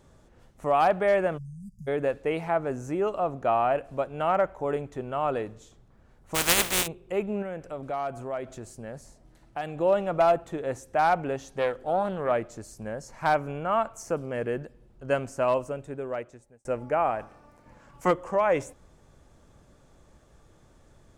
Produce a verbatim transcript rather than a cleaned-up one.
For I bear them that they have a zeal of God, but not according to knowledge. For they being ignorant of God's righteousness, and going about to establish their own righteousness, have not submitted themselves unto the righteousness of God. For Christ